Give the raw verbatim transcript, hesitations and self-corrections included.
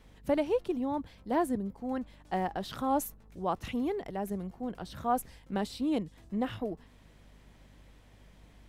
فلهيك اليوم لازم نكون أشخاص واضحين، لازم نكون أشخاص ماشيين نحو